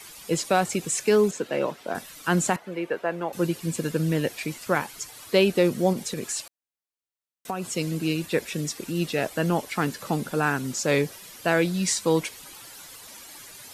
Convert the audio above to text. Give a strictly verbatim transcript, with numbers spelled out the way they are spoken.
is firstly the skills that they offer, and secondly that they're not really considered a military threat. They don't want to ex- fighting the Egyptians for Egypt. They're not trying to conquer land, so they're a useful